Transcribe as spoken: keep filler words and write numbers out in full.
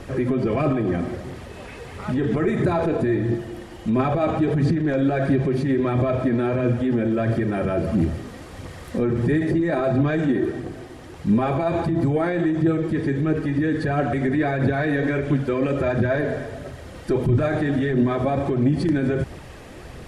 को जवाब नहीं आता। ये बड़ी ताकत है। माँ बाप की खुशी में अल्लाह की खुशी, माँ बाप की नाराज़गी में अल्लाह की नाराज़गी। और देखिए, आजमाइए, माँ बाप की दुआएं लीजिए, उनकी खिदमत कीजिए। चार डिग्री आ जाए, अगर कुछ दौलत आ जाए तो खुदा के लिए माँ बाप को नीची नज़र